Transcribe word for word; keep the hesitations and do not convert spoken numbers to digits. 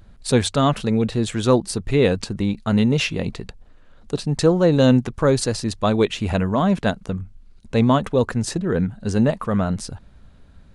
So startling would his results appear to the uninitiated, that until they learned the processes by which he had arrived at them, they might well consider him as a necromancer.